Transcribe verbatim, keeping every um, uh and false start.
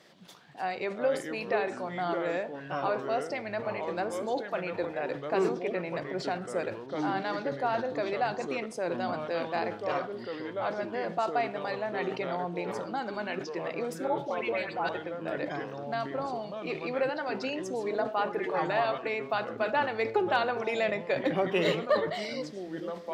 எவ்வளோ ஸ்வீட்டாக இருக்கும்னா அவர் அவர் ஃபர்ஸ்ட் டைம் என்ன பண்ணிட்டு இருந்தாரு, ஸ்மோக் பண்ணிட்டு இருந்தாரு கதவு கிட்ட நின்று பிரசாந்த் சார். நான் வந்து காதல் கவிதையில் அகத்தியன் சார் தான் வந்து டேரக்டர். அவர் வந்து பாப்பா இந்த மாதிரிலாம் நடிக்கணும் அப்படின்னு சொன்னால் அந்த மாதிரி நடிச்சிட்டு இருந்தேன். இவர் ஸ்மோக் பண்ணிட்டு பார்த்துட்டு இருந்தாரு. நான் அப்புறம் இவரை தான் நம்ம ஜீன்ஸ் மூவிலாம் பார்த்துருக்கோம்ல, அப்படியே பார்த்து பார்த்து ஆனால் வெக்கம் தாழ முடியல எனக்கு.